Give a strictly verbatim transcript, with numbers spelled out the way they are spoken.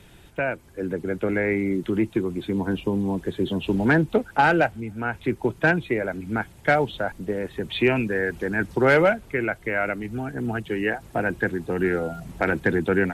el decreto ley turístico que hicimos en su que se hizo en su momento a las mismas circunstancias y a las mismas causas de excepción de tener pruebas que las que ahora mismo hemos hecho ya para el territorio para el territorio nacional.